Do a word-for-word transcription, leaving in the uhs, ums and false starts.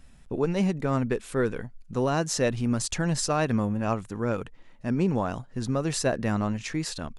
But when they had gone a bit further, the lad said he must turn aside a moment out of the road, and meanwhile his mother sat down on a tree stump.